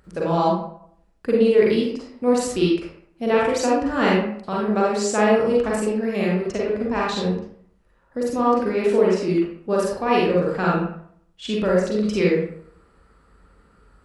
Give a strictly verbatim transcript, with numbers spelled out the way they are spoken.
Them all could neither eat nor speak, and after some time, on her mother's silently pressing her hand with tender compassion, her small degree of fortitude was quite overcome. She burst into tears.